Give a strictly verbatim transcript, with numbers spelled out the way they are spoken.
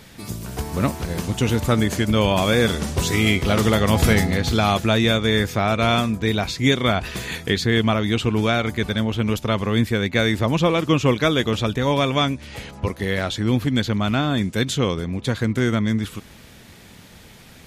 Bueno, eh, muchos están diciendo, a ver, pues sí, claro que la conocen, es la playa de Zahara de la Sierra, ese maravilloso lugar que tenemos en nuestra provincia de Cádiz. Vamos a hablar con su alcalde, con Santiago Galván, porque ha sido un fin de semana intenso, de mucha gente también disfrutando.